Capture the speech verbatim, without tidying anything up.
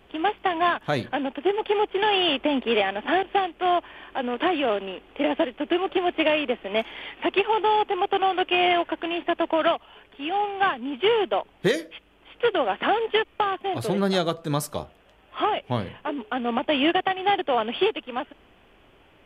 きましたが、はい、あのとても気持ちのいい天気で、あのさんさんとあの太陽に照らされてとても気持ちがいいですね。先ほど手元の温度計を確認したところ、気温がにじゅうど、え湿度が さんじゅっパーセント あ、そんなに上がってますか。はい、はい、あのあのまた夕方になるとあの冷えてきます。